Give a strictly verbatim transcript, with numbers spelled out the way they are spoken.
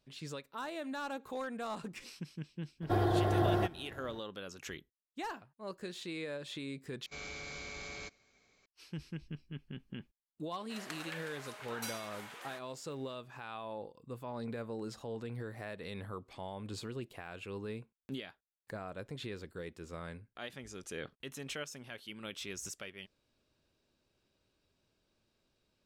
And she's like, I am not a corn dog. She did let him eat her a little bit as a treat. Yeah, well, because she, uh, she could... While he's eating her as a corn dog, I also love how the Falling Devil is holding her head in her palm just really casually. Yeah. God, I think she has a great design. I think so too. It's interesting how humanoid she is despite being...